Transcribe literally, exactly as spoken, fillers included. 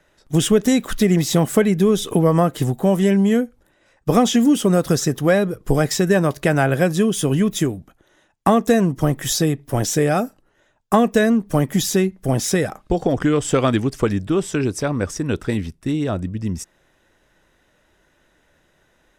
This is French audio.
Vous souhaitez écouter l'émission Folie douce au moment qui vous convient le mieux? Branchez-vous sur notre site web pour accéder à notre canal radio sur YouTube. antenne point q c point c a antenne point q c point c a. Pour conclure ce rendez-vous de Folie douce, je tiens à remercier notre invité en début d'émission.